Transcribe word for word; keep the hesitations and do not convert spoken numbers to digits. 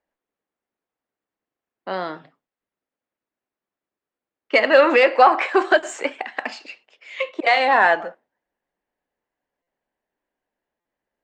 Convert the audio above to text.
Hã. Quero ver qual que você acha que que é errado.